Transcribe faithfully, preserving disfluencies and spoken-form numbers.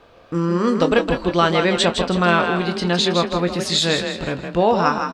Mm, dobre pochudlá, neviem, čo a potom ma uvidíte naživo a poviete si, že pre Boha.